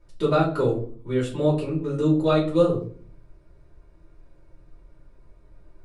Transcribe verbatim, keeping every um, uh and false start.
Tobacco, where smoking will do quite well.